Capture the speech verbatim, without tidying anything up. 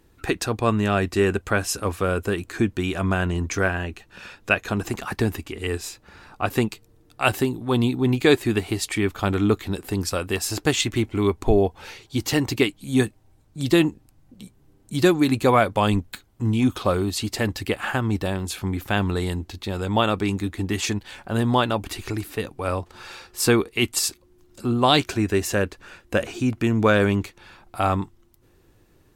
picked up on the idea, the press, of uh, that it could be a man in drag, that kind of thing. I don't think it is. I think I think when you when you go through the history of kind of looking at things like this, especially people who are poor, you tend to get you you don't you don't really go out buying new clothes. You tend to get hand-me-downs from your family, and you know they might not be in good condition and they might not particularly fit well. So it's likely, they said, that he'd been wearing um,